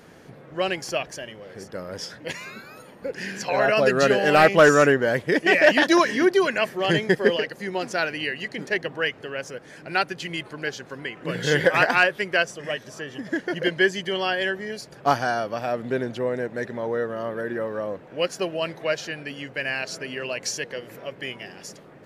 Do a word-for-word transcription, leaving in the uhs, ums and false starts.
Running sucks anyways. It does. It's hard on the running, joints. And I play running back. Yeah, you do it. You do enough running for like a few months out of the year. You can take a break the rest of it. Not that you need permission from me, but I, I think that's the right decision. You've been busy doing a lot of interviews? I have. I have been enjoying it, making my way around Radio Row. What's the one question that you've been asked that you're like sick of, of being asked?